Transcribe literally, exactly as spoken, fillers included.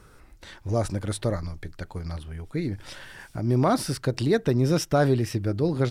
власник ресторану під такою назвою у Києві. Мімас из котлета не заставили себя долго